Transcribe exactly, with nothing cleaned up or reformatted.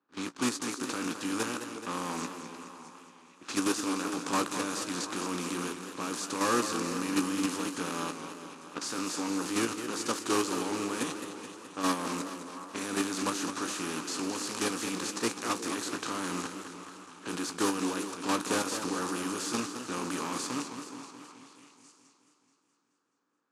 Will you please take the time to do that? Um, if you listen on Apple Podcasts, you just go and you give it five stars and maybe leave like a, a sentence-long review. That stuff goes a long way, um, and it is much appreciated. So once again, if you can just take out the extra time and just go and like the podcast wherever you listen, that would be awesome.